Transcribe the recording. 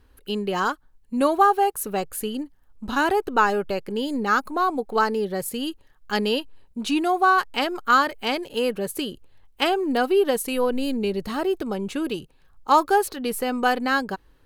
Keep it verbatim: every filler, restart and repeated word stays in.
India Novavax vaccine, Bharat બાયોટેકની નાકમાં મૂકવાની રસી અને જિનોવા એમઆરએનએ રસી એમ નવી રસીઓની નિર્ધારિત મંજૂરી ઓગસ્ટ ડિસેમ્બરના